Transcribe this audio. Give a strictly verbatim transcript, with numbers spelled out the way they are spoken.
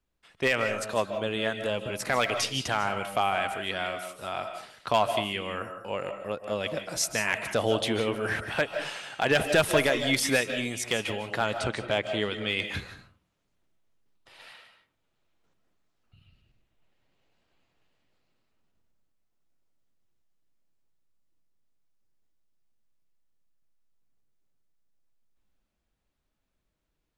They have a, it's called merienda, but it's kind of like a tea time at five, where you have uh, coffee or, or or or like a, a snack to hold you over. But I def definitely got used to that eating schedule and kind of took it back here with me.